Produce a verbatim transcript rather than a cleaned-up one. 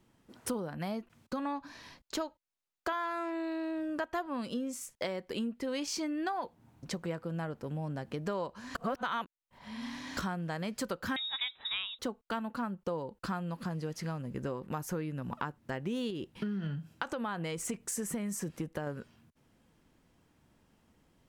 そうだね。その直感が多分インス、えーと、イントゥイションの直訳になると思うんだけど、感だね。ちょっと感直感の感と感の感じは違うんだけど、まあそういうのもあったり、うん、あとまあねシックスセンスって言ったら